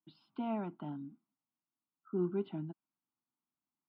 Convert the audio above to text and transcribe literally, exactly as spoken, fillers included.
stare at them. Who returned the